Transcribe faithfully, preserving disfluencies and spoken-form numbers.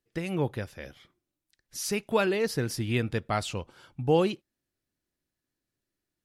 tengo que hacer. Sé cuál es el siguiente paso. Voy